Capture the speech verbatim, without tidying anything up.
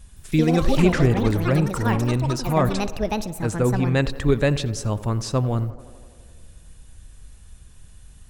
Feeling of hatred was rankling in his heart, as though he meant to avenge himself on someone.